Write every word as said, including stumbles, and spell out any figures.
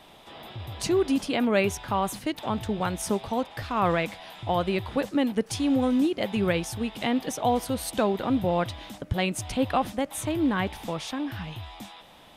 Two D T M race cars fit onto one so-called car rack. All the equipment the team will need at the race weekend is also stowed on board. The planes take off that same night for Shanghai.